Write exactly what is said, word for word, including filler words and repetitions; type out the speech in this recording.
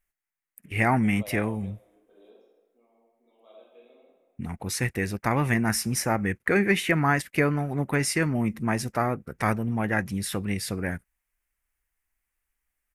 Realmente comparar com eu, a empresa, não, não vale a pena não. não, com certeza, eu tava vendo assim, sabe? Porque eu investia mais, porque eu não, não conhecia muito, mas eu tava, tava dando uma olhadinha sobre, sobre a,